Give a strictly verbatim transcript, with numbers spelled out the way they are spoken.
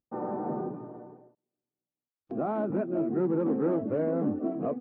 As I was sitting in this groovy little groove there, up